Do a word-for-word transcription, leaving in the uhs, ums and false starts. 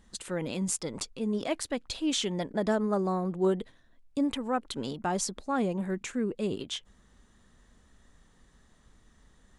for an instant in the expectation that Madame Lalande would interrupt me by supplying her true age.